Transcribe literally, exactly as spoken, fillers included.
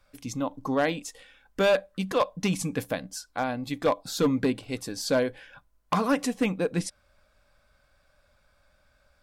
He's not great, but you've got decent defence and you've got some big hitters. So I like to think that this